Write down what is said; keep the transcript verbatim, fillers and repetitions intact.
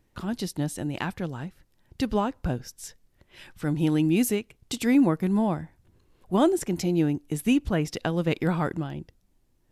consciousness and the afterlife, to blog posts. From healing music to dream work and more. Wellness Continuing is the place to elevate your heart and mind.